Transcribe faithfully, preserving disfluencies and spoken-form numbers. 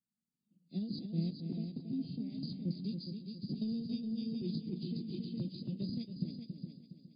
Elsewhere, property shares critics following new restrictions in books on the sector.